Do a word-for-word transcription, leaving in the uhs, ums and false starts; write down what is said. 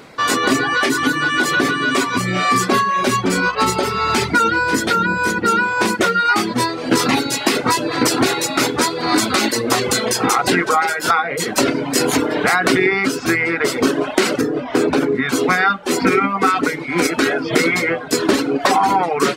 I see bright lights, that big city. It went to my baby's head. Oh,